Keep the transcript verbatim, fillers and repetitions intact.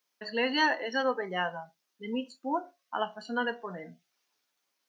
L'església és adovellada, de mig punt, a la façana de ponent.